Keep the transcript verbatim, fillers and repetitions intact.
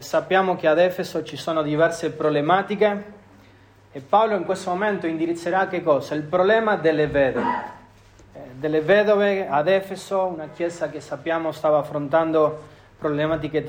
Sappiamo che ad Efeso ci sono diverse problematiche e Paolo in questo momento indirizzerà che cosa? Il problema delle vedove. Eh, delle vedove ad Efeso, una chiesa che sappiamo stava affrontando problematiche